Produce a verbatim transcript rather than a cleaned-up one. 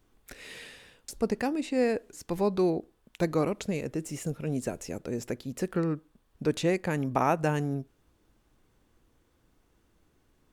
Spotykamy się z powodu tegorocznej edycji Synchronizacja. To jest taki cykl dociekań, badań,